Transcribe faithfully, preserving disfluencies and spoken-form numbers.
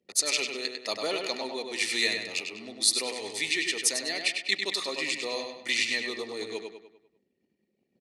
Chcę, żeby tabelka mogła być wyjęta, żebym mógł zdrowo widzieć, oceniać i podchodzić do bliźniego, do mojego